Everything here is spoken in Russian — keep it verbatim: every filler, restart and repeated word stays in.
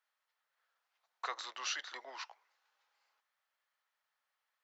Как задушить лягушку?